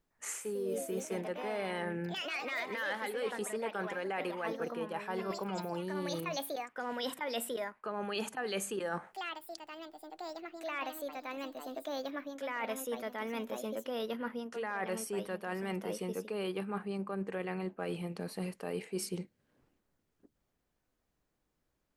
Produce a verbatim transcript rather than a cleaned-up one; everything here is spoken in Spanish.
Sí, Sí, sí, sí, siento siento que... que... mm, No, no, no, es algo difícil de controlar igual, porque ya es algo como como muy muy, establecido. como muy establecido. como muy establecido. Claro, sí, totalmente. Siento que ellos más bien Claro, sí, totalmente. Siento que ellos más bien Claro, sí, totalmente. Siento que ellos más bien controlan Claro, el sí, país, entonces está totalmente. Siento difícil. que ellos más bien controlan el país, entonces está difícil.